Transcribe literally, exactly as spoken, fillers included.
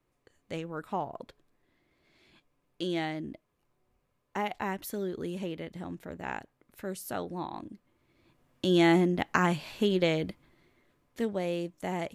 they were called. And I absolutely hated him for that for so long. And I hated the way that